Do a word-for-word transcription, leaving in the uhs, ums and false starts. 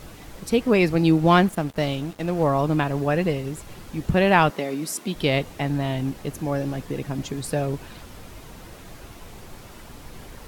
The takeaway is when you want something in the world, no matter what it is, you put it out there, you speak it, and then it's more than likely to come true. So